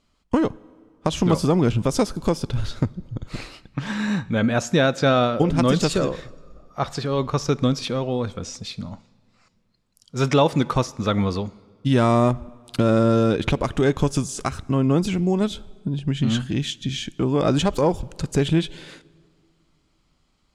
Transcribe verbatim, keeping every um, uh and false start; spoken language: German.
Oh ja. Hast du schon ja. mal zusammengerechnet, was das gekostet hat? Na, im ersten Jahr hat es ja Und hat neunzig Euro, achtzig Euro gekostet, neunzig Euro, ich weiß es nicht genau. Das sind laufende Kosten, sagen wir so. Ja, äh, ich glaube aktuell kostet es acht neunundneunzig im Monat, wenn ich mich nicht mhm. richtig irre. Also ich habe es auch tatsächlich.